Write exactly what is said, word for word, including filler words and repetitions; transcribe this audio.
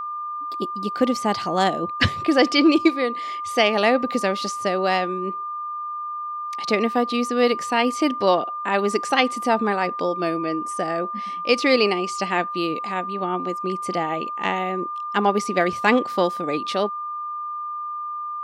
you could have said hello, because I didn't even say hello because I was just so, um, I don't know if I'd use the word excited, but I was excited to have my light bulb moment. So it's really nice to have you, have you on with me today. Um, I'm obviously very thankful for Rachel.